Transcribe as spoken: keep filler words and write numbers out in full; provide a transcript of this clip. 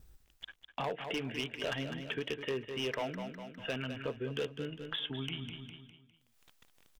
Auf dem Weg dahin tötete Serong seinen Verbündeten Xu Li.